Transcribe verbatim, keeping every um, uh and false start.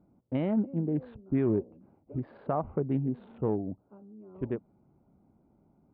and in the spirit he suffered in his soul to the